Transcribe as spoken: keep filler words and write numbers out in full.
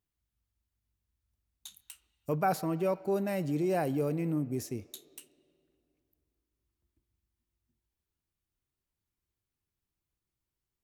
Ọbásanjọ́ kó Nàìjíríà yọ nínú gbèsè.